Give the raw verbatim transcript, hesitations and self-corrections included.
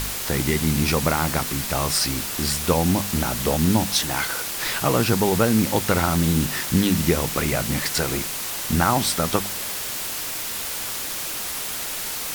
tej dediny žobrák a pýtal si z dom na dom nocľah, ale že bol veľmi otrhaný, nikde ho prijať nechceli. Na ostatok